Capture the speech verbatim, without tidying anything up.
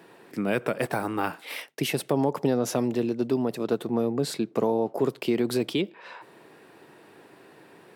Это, это она. Ты сейчас помог мне, на самом деле, додумать вот эту мою мысль про куртки и рюкзаки.